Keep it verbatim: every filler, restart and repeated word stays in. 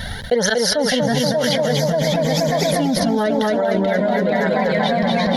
It is a social seems to like